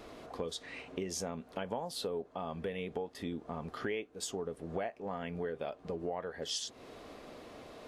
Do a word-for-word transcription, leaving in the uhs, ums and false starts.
close, is um, I've also um, been able to um, create the sort of wet line where the, the water has